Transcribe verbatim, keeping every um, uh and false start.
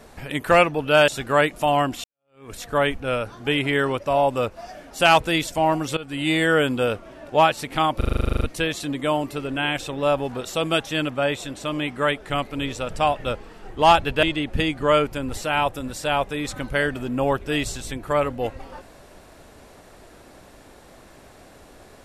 Incredible day. It's a great farm show. It's great to be here with all the Southeast Farmers of the Year and to watch the competition to go on to the national level. But so much innovation, so many great companies. I talked a lot today. G D P growth in the South and the Southeast compared to the Northeast. It's incredible.